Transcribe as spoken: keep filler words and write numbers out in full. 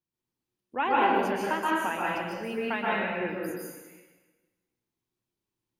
Rye lilies are classified into three primary groups.